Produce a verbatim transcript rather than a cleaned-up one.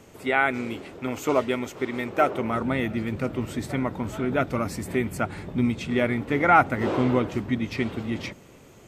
anni non solo abbiamo sperimentato, ma ormai è diventato un sistema consolidato, l'assistenza domiciliare integrata che coinvolge più di centodieci